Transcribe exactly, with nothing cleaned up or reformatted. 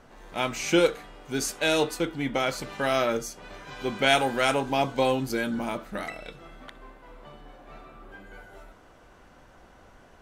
I'm shook. This L took me by surprise. The battle rattled my bones and my pride.